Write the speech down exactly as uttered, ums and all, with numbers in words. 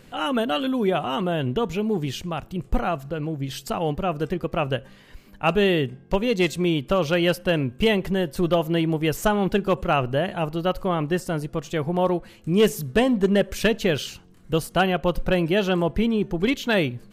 Amen, alleluja, amen, dobrze mówisz, Martin, prawdę mówisz, całą prawdę, tylko prawdę. Aby powiedzieć mi to, że jestem piękny, cudowny i mówię samą tylko prawdę, a w dodatku mam dystans i poczucie humoru, niezbędne przecież do stania pod pręgierzem opinii publicznej,